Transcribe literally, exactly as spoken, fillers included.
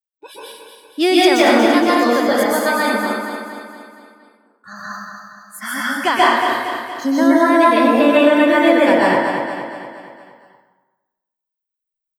ゆうちゃんはみんなと同じことないの？ああ、そっか。昨日の雨で平が流れるから。